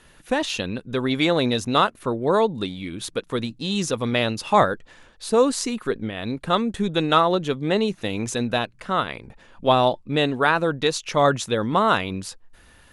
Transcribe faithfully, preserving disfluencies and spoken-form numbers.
Fashion, the revealing is not for worldly use, but for the ease of a man's heart. So secret men come to the knowledge of many things in that kind, while men rather discharge their minds